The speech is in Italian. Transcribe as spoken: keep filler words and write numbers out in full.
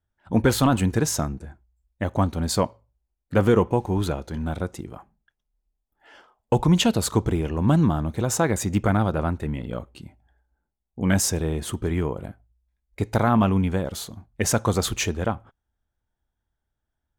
Un personaggio interessante e, a quanto ne so, davvero poco usato in narrativa. Ho cominciato a scoprirlo man mano che la saga si dipanava davanti ai miei occhi. Un essere superiore, che trama l'universo e sa cosa succederà.